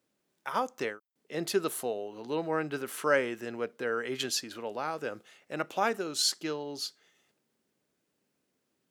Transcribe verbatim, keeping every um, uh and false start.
out there into the fold, a little more into the fray than what their agencies would allow them, and apply those skills